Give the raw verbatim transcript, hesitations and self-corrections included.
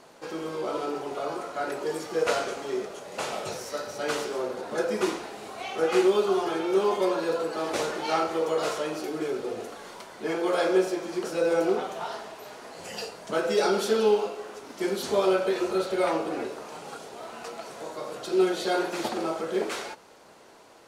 అని అనుకుంటాం, కానీ తెలిస్తే దానికి సైన్స్ ప్రతిదీ ప్రతిరోజు మనం ఎన్నో పనులు చేస్తుంటాం, ప్రతి దాంట్లో కూడా సైన్స్ ఇమిడి ఉంటుంది. నేను కూడా ఎంఎస్సీ ఫిజిక్స్ చదివాను. ప్రతి అంశము తెలుసుకోవాలంటే ఇంట్రెస్ట్గా ఉంటుంది. ఒక చిన్న విషయాన్ని తీసుకున్నప్పటికీ